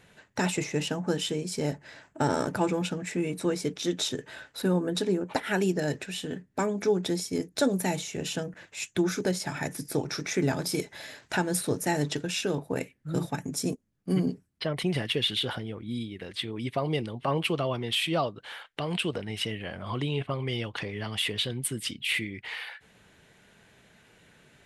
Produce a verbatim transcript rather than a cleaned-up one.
大学学生或者是一些呃高中生去做一些支持，所以我们这里有大力的就是帮助这些正在学生读书的小孩子走出去，了解他们所在的这个社会和环境。嗯，这样听起来确实是很有意义的，就一方面能帮助到外面需要的帮助的那些人，然后另一方面又可以让学生自己去